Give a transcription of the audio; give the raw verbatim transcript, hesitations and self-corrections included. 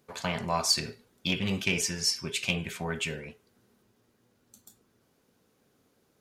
plant lawsuit, even in cases which came before a jury.